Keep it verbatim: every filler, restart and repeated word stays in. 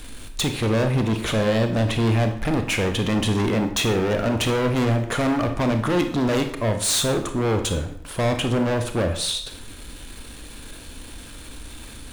In particular, he declared that he had penetrated into the interior until he had come upon a great lake of salt water far to the northwest.